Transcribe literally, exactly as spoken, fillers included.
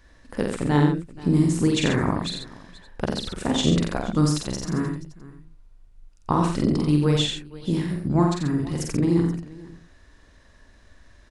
Cooked for them in his leisure hours, but his profession took up most of his time. Often did he wish he had more time at his command.